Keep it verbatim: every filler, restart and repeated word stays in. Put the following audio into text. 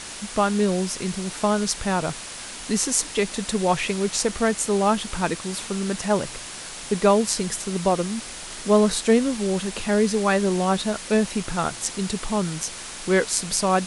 by mills into the finest powder. This is subjected to washing, which separates the lighter particles from the metallic. The gold sinks to the bottom, while a stream of water carries away the lighter, earthy parts into ponds, where it subsides